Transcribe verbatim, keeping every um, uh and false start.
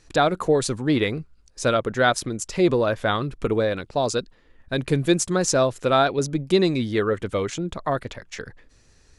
out a course of reading, set up a draftsman's table I found put away in a closet, and convinced myself that I was beginning a year of devotion to architecture.